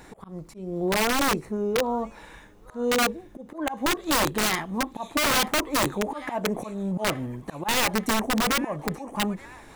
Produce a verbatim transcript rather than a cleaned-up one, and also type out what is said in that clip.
ความจริงเว้ยคือคือกูพูดแล้วพูดอีกอ่ะพอพูดแล้วพูดอีกกูก็กลายเป็นคนบ่นแต่ว่าจริงๆกูไม่ได้บ่นกูพูดความ